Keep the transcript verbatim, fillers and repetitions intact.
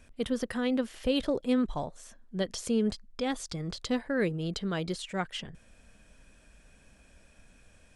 It was a kind of fatal impulse that seemed destined to hurry me to my destruction.